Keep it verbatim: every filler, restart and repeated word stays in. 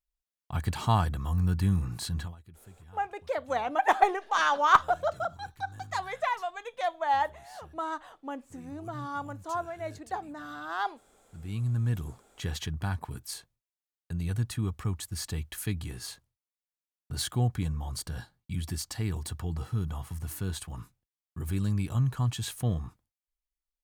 I could hide among the dunes until I could figure out มันไปเก็บแหวนมาได้หรือเปล่าวะ แต่ไม่ใช่มันไม่ได้เก็บแหวนมามันซื้อมามันซ่อนไว้ในชุดดำน้ำ The being in the middle gestured backwards, and the other two approached the staked figures. The scorpion monster used its tail to pull the hood off of the first one, revealing the unconscious form